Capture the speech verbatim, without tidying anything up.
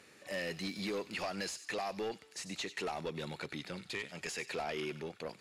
eh, di Io, Johannes Klabo, si dice Klabo, abbiamo capito, sì. Anche se Klaibo, però